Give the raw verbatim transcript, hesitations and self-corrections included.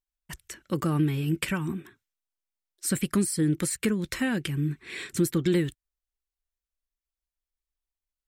och gav mig en kram. Så fick hon syn på skrothögen som stod lut